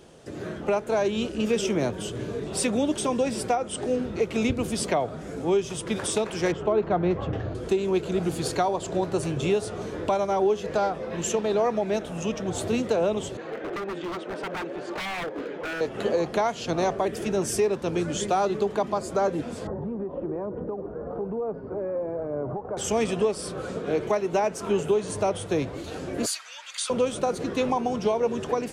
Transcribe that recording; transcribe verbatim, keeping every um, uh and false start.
Para atrair investimentos. Segundo, que são dois estados com equilíbrio fiscal. Hoje o Espírito Santo já historicamente tem um equilíbrio fiscal, as contas em dias. O Paraná hoje está no seu melhor momento dos últimos trinta anos, em termos de responsabilidade fiscal, é, é, caixa, né, a parte financeira também do estado, então capacidade de investimento. Então são duas é, vocações e duas é, qualidades que os dois estados têm. E segundo, que são dois estados que têm uma mão de obra muito qualificada.